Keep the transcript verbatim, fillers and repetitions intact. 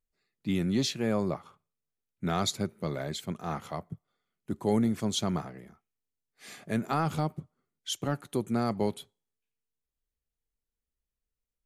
die in Jezreel lag, naast het paleis van Agab, de koning van Samaria. En Agab sprak tot Nabot: